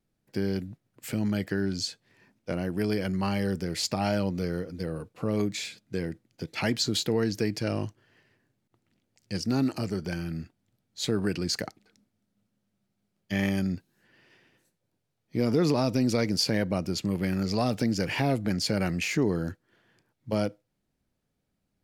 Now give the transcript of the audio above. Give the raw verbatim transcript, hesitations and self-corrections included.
filmmakers that I really admire their style, their their approach, their the types of stories they tell, is none other than Sir Ridley Scott. And, you know, there's a lot of things I can say about this movie, and there's a lot of things that have been said, I'm sure, but